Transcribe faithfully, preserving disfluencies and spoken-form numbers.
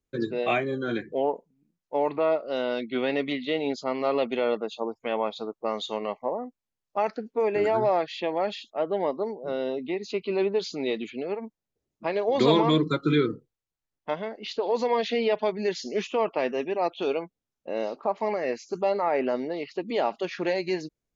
Aynen, İşte aynen öyle. o orada e, güvenebileceğin insanlarla bir arada çalışmaya başladıktan sonra falan artık böyle Hı hı. yavaş yavaş adım adım e, geri çekilebilirsin diye düşünüyorum. Hani o Doğru zaman doğru katılıyorum. aha, işte o zaman şey yapabilirsin. Üç dört ayda bir atıyorum e, kafana esti. Ben ailemle işte bir hafta şuraya gezeceğim.